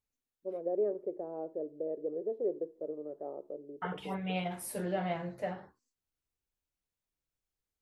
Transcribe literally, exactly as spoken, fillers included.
O magari anche case, alberghi. A me piacerebbe stare in una casa lì, per Anche a esempio. me, assolutamente.